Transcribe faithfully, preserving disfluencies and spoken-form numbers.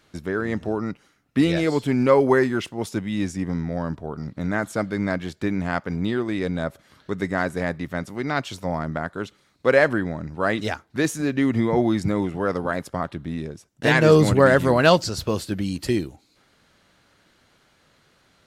is very important. Being yes. able to know where you're supposed to be is even more important. And that's something that just didn't happen nearly enough with the guys they had defensively, not just the linebackers, but everyone, right? Yeah. This is a dude who always knows where the right spot to be is. That and knows where everyone huge. else is supposed to be, too.